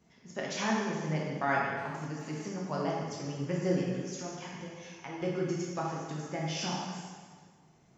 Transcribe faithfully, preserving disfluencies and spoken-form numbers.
But a challenging is in an environment. Obviously, Singapore lends remain resilient with strong capital and liquidity buffers to withstand shocks.